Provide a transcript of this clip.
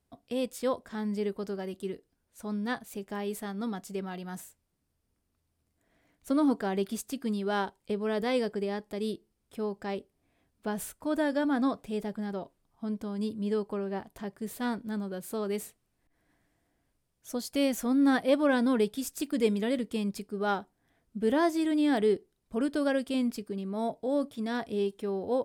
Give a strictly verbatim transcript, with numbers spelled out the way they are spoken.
英知を感じることができる、そんな世界遺産の町でもあります。その他歴史地区にはエボラ大学であったり、教会、バスコダガマの邸宅など、本当に見どころがたくさんなのだそうです。そしてそんなエボラの歴史地区で見られる建築は、ブラジルにあるポルトガル建築にも大きな影響を